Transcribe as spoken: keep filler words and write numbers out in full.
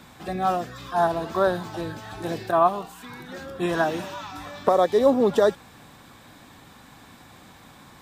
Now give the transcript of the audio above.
tenga a lo largo de, de, del trabajo y de la vida. Para aquellos muchachos